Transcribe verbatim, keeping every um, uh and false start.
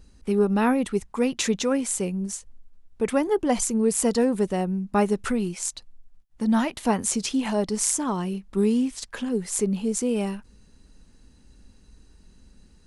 They were married with great rejoicings. But when the blessing was said over them by the priest, the knight fancied he heard a sigh breathed close in his ear.